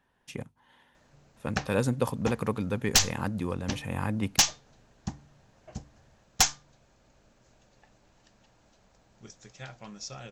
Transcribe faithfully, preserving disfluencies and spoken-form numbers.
فانت لازم تاخد بالك الراجل ده بي- هيعدي ولا مش هيعدي ك- with the cap on the side